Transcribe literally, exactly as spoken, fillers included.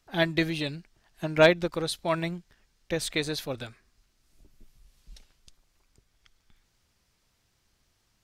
and division and write the corresponding test cases for them.